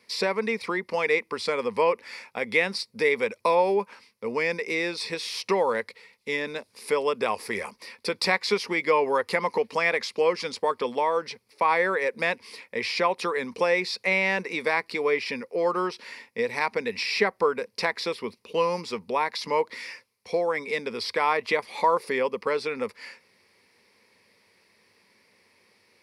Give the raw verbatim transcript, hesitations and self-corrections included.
seventy-three point eight percent of the vote against David O. The win is historic in Philadelphia. To Texas we go, where a chemical plant explosion sparked a large fire. It meant a shelter in place and evacuation orders. It happened in Shepherd, Texas, with plumes of black smoke pouring into the sky. Jeff Harfield, the president of